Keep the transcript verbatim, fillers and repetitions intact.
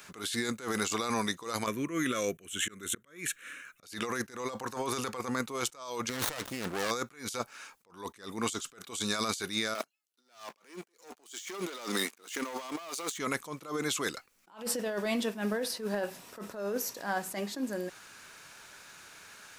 presidente venezolano Nicolás Maduro y la oposición de ese país. Así lo reiteró la portavoz del Departamento de Estado, Jen Psaki, en rueda de prensa, por lo que algunos expertos señalan sería la aparente oposición de la administración Obama a sanciones contra Venezuela. Obviously, there are a range of members who have proposed uh, sanctions and